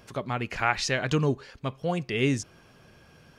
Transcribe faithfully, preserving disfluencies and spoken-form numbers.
We've got Matty Cash there. I don't know. My point is,